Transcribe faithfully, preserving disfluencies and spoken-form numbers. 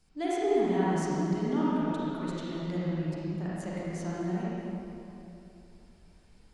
Leslie and Alison did not go to the Christian Endeavour meeting that second Sunday.